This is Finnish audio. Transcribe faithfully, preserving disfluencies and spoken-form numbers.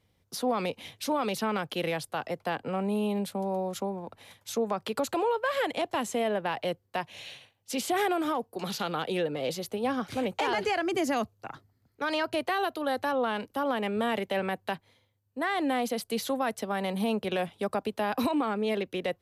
Suomi, Suomi-sanakirjasta, että no niin, su, su, suvakki, koska mulla on vähän epäselvä, että siis sehän on haukkumasana ilmeisesti. Jaha, no niin. Täällä... En mä tiedä, miten se ottaa. No niin, okei, täällä tulee tällainen, tällainen määritelmä, että näennäisesti suvaitsevainen henkilö, joka pitää omaa mielipidettä